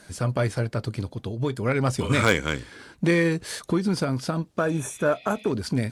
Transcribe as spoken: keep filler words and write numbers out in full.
参拝された時のことを覚えておられますよね。はいはい、で小泉さん参拝した後ですね、